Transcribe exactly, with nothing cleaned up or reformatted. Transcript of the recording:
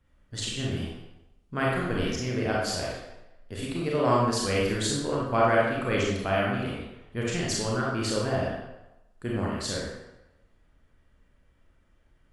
Mister Jimmy, my company is nearly out of sight. If you can get along this way through simple and quadratic equations by our meeting, your chance will not be so bad. Good morning, sir.